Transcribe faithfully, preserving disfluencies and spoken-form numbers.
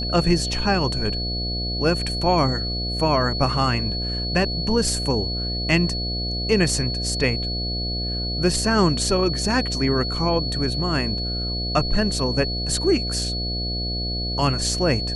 of his childhood, left far, far behind that blissful and innocent state. The sound so exactly recalled to his mind a pencil that squeaks on a slate.